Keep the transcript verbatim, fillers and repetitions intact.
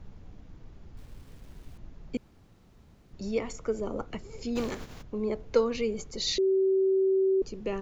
Я сказала: Афина, у меня тоже есть ошибки, у тебя